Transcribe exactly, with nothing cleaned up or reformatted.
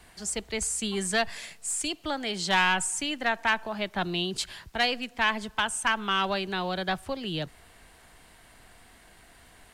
Você precisa se planejar, se hidratar corretamente para evitar de passar mal aí na hora da folia.